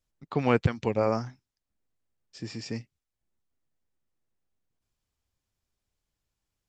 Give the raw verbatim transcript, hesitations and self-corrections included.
Como de temporada. Sí, sí, sí.